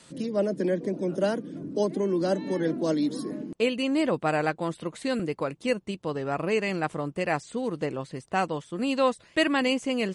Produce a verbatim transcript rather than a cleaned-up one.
Aquí van a tener que encontrar otro lugar por el cual irse. El dinero para la construcción de cualquier tipo de barrera en la frontera sur de los Estados Unidos permanece en el